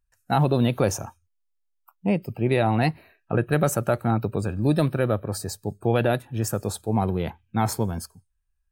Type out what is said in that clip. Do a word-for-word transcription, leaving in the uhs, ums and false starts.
náhodou neklesá. Nie je to triviálne, ale treba sa tak na to pozrieť. Ľuďom treba proste povedať, že sa to spomaluje na Slovensku.